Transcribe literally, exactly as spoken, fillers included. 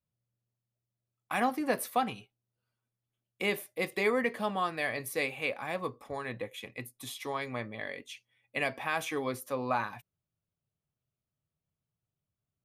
I don't think that's funny. If if they were to come on there and say, "Hey, I have a porn addiction. It's destroying my marriage," and a pastor was to laugh